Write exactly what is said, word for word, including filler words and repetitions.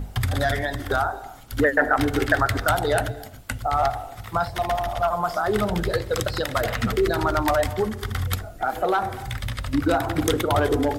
penyaringan juga, ya yang kami berikan masukan ya. Uh, mas nama, nama Mas Ayu memiliki elektabilitas yang baik, tapi nama-nama lain pun uh, telah juga diberikan oleh Demokrat.